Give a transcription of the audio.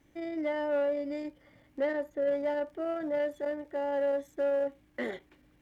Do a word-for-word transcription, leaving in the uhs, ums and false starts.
Nasıl yapı ne sen karosu